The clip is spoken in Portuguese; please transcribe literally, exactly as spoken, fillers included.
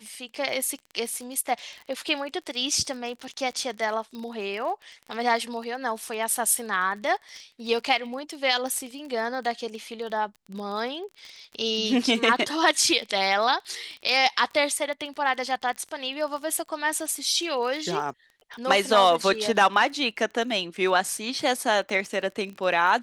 fica esse, esse mistério. Eu fiquei muito triste também porque a tia dela morreu. Na verdade, morreu não, foi assassinada. E eu quero muito ver ela se vingando daquele filho da mãe e que matou a tia dela. É, a terceira temporada já tá disponível. Eu vou ver se eu começo a assistir hoje. Já. No Mas, final ó, do vou dia. te dar uma dica também, viu? Assiste essa terceira temporada